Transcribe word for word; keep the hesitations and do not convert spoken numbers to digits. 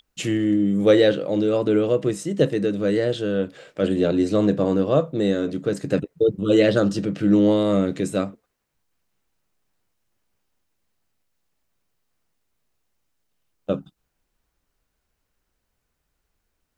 Tu voyages en dehors de l'Europe aussi? Tu as fait d'autres voyages? euh, Enfin, je veux dire, l'Islande n'est pas en Europe, mais euh, du coup, est-ce que tu as fait d'autres voyages un petit peu plus loin euh, que ça? Hop.